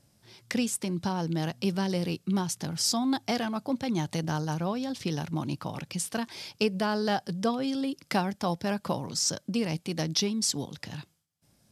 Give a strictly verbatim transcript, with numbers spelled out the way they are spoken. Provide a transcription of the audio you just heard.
Kristin Palmer e Valerie Masterson erano accompagnate dalla Royal Philharmonic Orchestra e dal D'Oyly Cart Opera Chorus, diretti da James Walker.